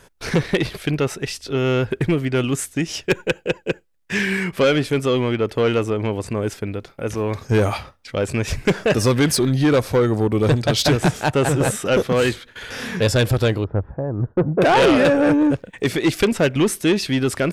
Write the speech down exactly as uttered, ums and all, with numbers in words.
Ich finde das echt äh, immer wieder lustig. Vor allem, ich finde es auch immer wieder toll, dass er immer was Neues findet. Also, ja. Ich weiß nicht. Das erwähnst du in jeder Folge, wo du dahinter stehst. Das, das ist einfach... Ich, er ist einfach dein größter Fan. Geil! Ich, ich finde es halt lustig, wie das ganze